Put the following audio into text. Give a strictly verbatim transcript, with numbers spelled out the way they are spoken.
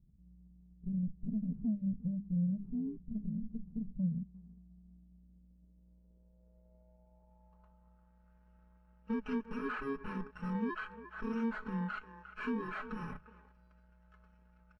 Information and communication for your staff.